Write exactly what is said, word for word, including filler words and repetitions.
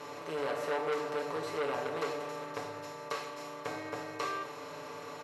e se aumenta considerablemente.